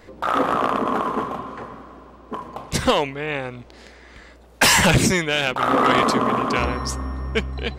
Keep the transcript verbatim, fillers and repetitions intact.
Oh man. I've seen that happen way too many times.